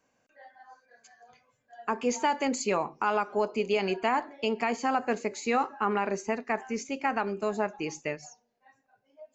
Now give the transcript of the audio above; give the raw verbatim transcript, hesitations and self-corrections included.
Aquesta atenció a la quotidianitat encaixa a la perfecció amb la recerca artística d'ambdós artistes.